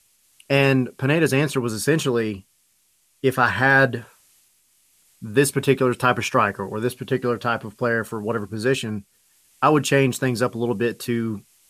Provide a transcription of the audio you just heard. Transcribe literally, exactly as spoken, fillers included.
And Pineda's answer was essentially, if I had this particular type of striker or this particular type of player for whatever position, I would change things up a little bit to